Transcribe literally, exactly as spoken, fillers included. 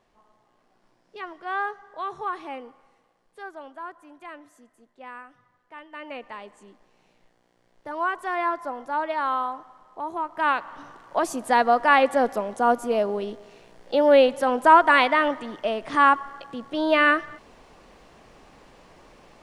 也毋过我发现做创走真正毋是一件简单的代志。当我做了创走了后，我发觉我实在无介意做创走即个位，因为创走才会当伫下骹伫边仔。